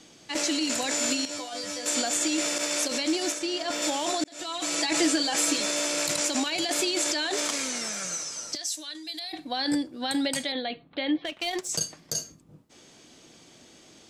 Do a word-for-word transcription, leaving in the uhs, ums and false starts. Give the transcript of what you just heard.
Actually what we call it as lassi. So when you see a foam on the top, that is a lassi. So my lassi is done. Just one minute, one one minute and like ten seconds.